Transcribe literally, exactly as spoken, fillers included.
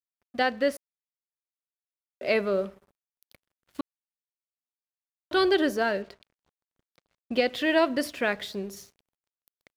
that this ever. Focus on the result. Get rid of distractions.